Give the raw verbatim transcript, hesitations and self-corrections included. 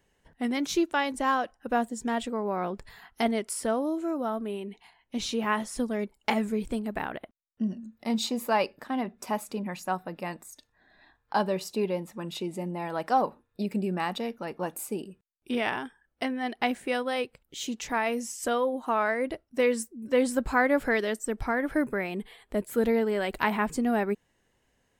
And then she finds out about this magical world, and it's so overwhelming, and she has to learn everything about it. Mm-hmm. And she's like kind of testing herself against other students when she's in there, like, oh, you can do magic? Like, let's see. Yeah. And then I feel like she tries so hard. There's there's the part of her, there's the part of her brain that's literally like, I have to know everything.